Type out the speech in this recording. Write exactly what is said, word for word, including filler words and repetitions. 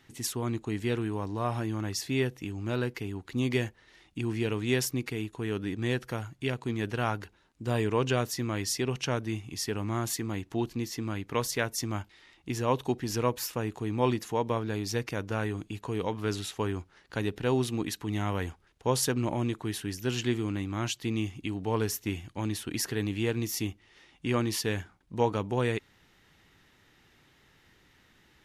Ti su oni koji vjeruju u Allaha i onaj svijet, i u meleke, i u knjige, i u vjerovjesnike, i koji od imetka, iako im je drag, daju rođacima i siročadi, i siromasima, i putnicima, i prosjacima, i za otkup iz ropstva, i koji molitvu obavljaju, zekijat daju, i koji obvezu svoju, kad je preuzmu, ispunjavaju. Posebno oni koji su izdržljivi u neimaštini i u bolesti, oni su iskreni vjernici i oni se Boga boje.